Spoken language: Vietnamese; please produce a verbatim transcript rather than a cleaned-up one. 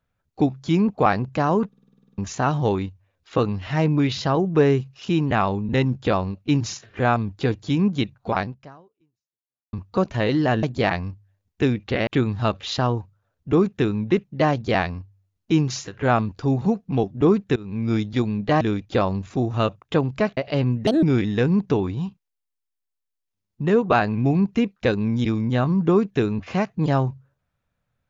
Cuộc chiến quảng cáo xã hội, phần hai mươi sáu B. Khi nào nên chọn Instagram cho chiến dịch quảng cáo? Có thể là đa dạng, từ trẻ. Trường hợp sau, đối tượng đích đa dạng. Instagram thu hút một đối tượng người dùng đa lựa chọn phù hợp trong các trẻ em đến người lớn tuổi. Nếu bạn muốn tiếp cận nhiều nhóm đối tượng khác nhau,